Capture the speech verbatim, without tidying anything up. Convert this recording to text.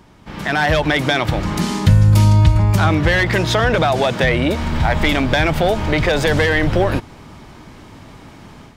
and I help make Beneful. I'm very concerned about what they eat. I feed them Beneful because they're very important.